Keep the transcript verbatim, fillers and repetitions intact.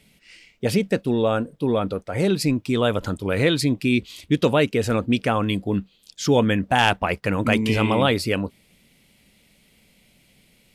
Ja sitten tullaan, tullaan tota Helsinkiin, laivathan tulee Helsinkiin. Nyt on vaikea sanoa, että mikä on niin kuin Suomen pääpaikka, ne on kaikki niin samanlaisia, mutta